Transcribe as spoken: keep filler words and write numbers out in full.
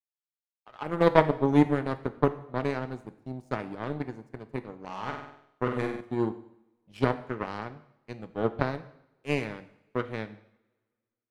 I don't know if I'm a believer enough to put money on him as the team Cy Young because it's going to take a lot for him to jump Duran in the bullpen and for him